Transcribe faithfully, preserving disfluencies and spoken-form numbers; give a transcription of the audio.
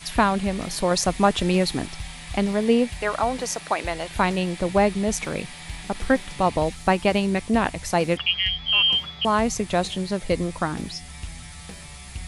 found him a source of much amusement, and relieved their own disappointment at finding the W E G mystery a pricked bubble by getting McNutt excited by suggestions of hidden crimes.